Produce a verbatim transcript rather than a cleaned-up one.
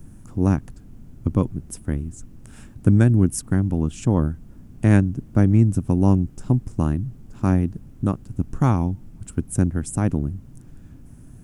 collect, a boatman's phrase. The men would scramble ashore, and, by means of a long tump line tied not to the prow, which would send her sidling,